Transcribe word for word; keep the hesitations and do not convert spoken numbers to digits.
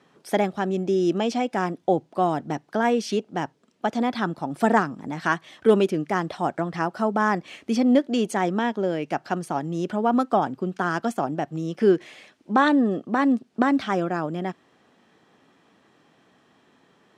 แสดงความยินดีไม่ใช่การโอบกอดแบบใกล้ชิดแบบวัฒนธรรมของฝรั่งนะคะรวมไปถึงการถอดรองเท้าเข้าบ้านดิฉันนึกดีใจมากเลยกับคำสอนนี้เพราะว่าเมื่อก่อนคุณตาก็สอนแบบนี้คือบ้านบ้านบ้านไทยเราเนี่ยนะ